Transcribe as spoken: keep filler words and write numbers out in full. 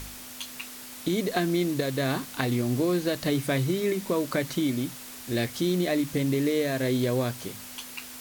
Idi Amin Dada aliongoza taifa hili kwa ukatili, lakini alipendelea raia wake.